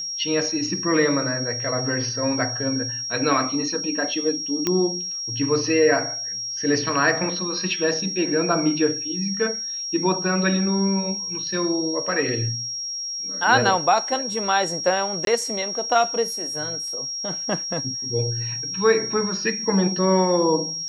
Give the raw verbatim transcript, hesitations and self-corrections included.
tinha esse, esse problema, né, daquela versão da câmera. Mas não, aqui nesse aplicativo é tudo o que você selecionar, é como se você estivesse pegando a mídia física e botando ali no, no seu aparelho. Ah, é. Não, bacana demais. Então é um desse mesmo que eu estava precisando, só. Muito bom. Foi, foi você que comentou